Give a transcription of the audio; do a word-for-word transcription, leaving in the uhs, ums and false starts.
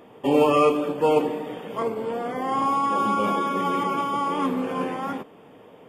الله أكبر. الله